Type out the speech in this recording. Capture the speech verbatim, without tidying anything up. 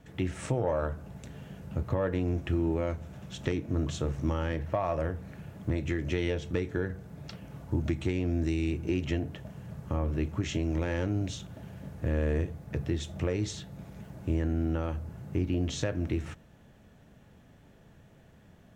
Before, according to uh, statements of my father, Major J S Baker, who became the agent of the Cushing lands uh, at this place in uh, eighteen seventy.